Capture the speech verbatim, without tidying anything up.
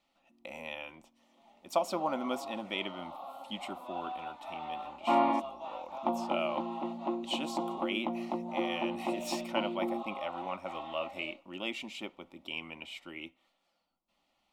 And it's also one of the most innovative and future-forward entertainment industries in the world. And so it's just great, and it's kind of like I think everyone has a love-hate relationship with the game industry.